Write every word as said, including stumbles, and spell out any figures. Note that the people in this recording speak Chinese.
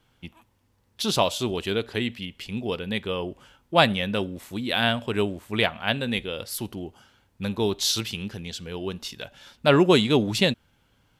你至少是我觉得可以比苹果的那个万年的五伏一安或者五伏两安的那个速度能够持平，肯定是没有问题的。那如果一个无线